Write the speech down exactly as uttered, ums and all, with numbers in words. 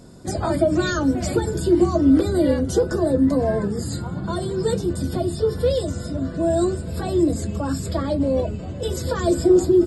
Of around twenty-one million juggling balls. Are you ready to face your fears to the world famous glass skywalk? It's five since we